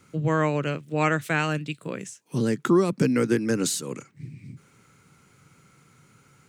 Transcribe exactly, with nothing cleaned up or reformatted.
world of waterfowl and decoys? Well, I grew up in northern Minnesota.